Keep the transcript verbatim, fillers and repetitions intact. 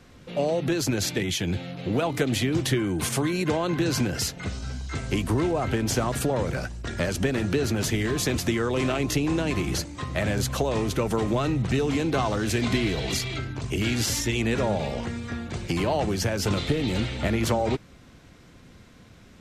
All Business Station welcomes you to Freed on Business. He grew up in South Florida, has been in business here since the early nineteen nineties, and has closed over one billion dollars in deals. He's seen it all. He always has an opinion, and he's always